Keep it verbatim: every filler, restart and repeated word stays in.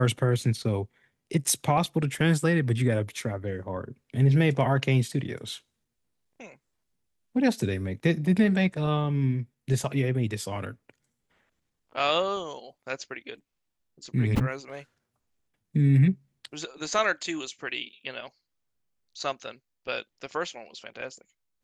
first person, so it's possible to translate it, but you gotta try very hard. And it's made by Arcane Studios. Hmm. What else did they make? Did, did they make um this? Yeah, they made Dishonored. Oh, that's pretty good. That's a pretty good Hmm resume. hmm Dis- Dishonored two was pretty, you know, something, but the first one was fantastic.